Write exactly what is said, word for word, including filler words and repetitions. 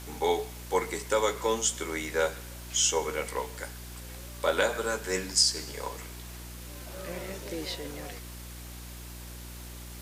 o porque estaba construida sobre roca. Palabra del Señor. Gloria a ti, Señor.